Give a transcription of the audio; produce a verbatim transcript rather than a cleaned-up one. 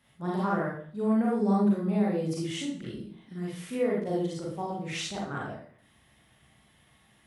My daughter, you are no longer merry as you should be, and I feared that it is the fault of your stepmother.